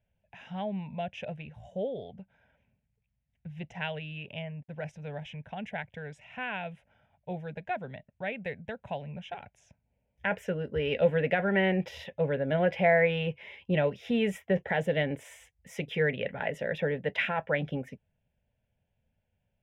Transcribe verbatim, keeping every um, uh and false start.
how much of a hold Vitaly and the rest of the Russian contractors have over the government, right? They're, they're calling the shots. Absolutely. Over the government, over the military. You know, he's the president's security advisor, sort of the top ranking security